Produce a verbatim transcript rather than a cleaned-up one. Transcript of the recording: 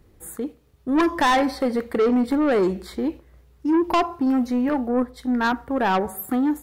uma caixa de creme de leite e um copinho de iogurte natural sem açúcar.